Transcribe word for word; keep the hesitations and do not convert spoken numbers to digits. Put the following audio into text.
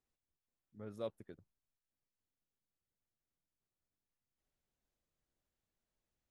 بالظبط كده.